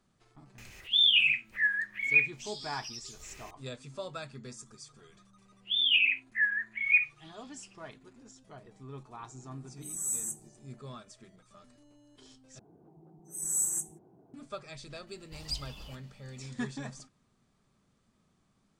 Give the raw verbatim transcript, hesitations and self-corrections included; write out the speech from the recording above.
Okay. So if you fall back, you just gotta stop. Yeah, if you fall back, you're basically screwed. And I love his sprite. Look at the sprite. It's the little glasses on the so beak. You, you go on, Screwed McFuck. McFuck, actually, that would be the name of my porn parody version of